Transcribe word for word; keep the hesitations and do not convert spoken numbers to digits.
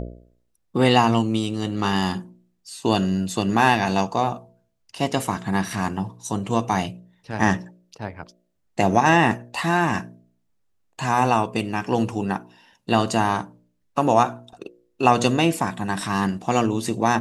เวลาเรามีเงินมาส่วนส่วนมากอ่ะเราก็แค่จะฝากธนาคารเนาะคนทั่วไปใช่อ่ะใช่ครับแต่ว่าถ้าถ้าเราเป็นนักลงทุนอ่ะเราจะต้องบอกว่าเราจะไม่ฝากธนาคารเพราะเรารู้สึกว่า